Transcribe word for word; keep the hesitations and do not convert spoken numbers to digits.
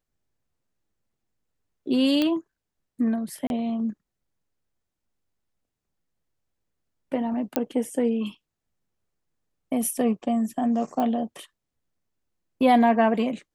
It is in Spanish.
Y no sé, espérame porque estoy, estoy pensando cuál otro. Y Ana Gabriel.